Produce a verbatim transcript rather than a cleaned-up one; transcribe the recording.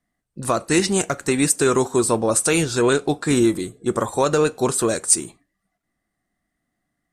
Два тижні активісти руху з областей жили у Києві і проходили курс лекцій.